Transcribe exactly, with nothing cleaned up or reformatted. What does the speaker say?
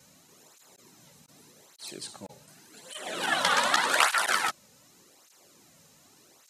Shit's cool.